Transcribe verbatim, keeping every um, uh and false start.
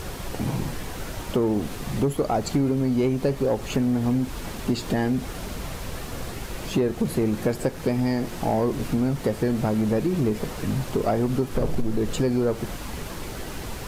तो दोस्तों आज की वीडियो में यही था कि ऑप्शन में हम किस टाइम शेयर को सेल कर सकते हैं और उसमें कैसे भागीदारी ले सकते हैं। तो आई होप दोस्तों आपको वीडियो अच्छी लगी और आपको